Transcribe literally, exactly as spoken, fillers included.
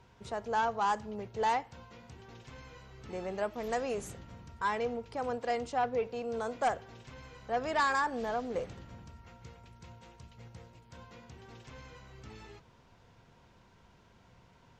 देशातला वाद मिटलाय. देवेंद्र फडणवीस आणि मुख्यमंत्र्यांच्या भेटीनंतर रवी राणा नरमले.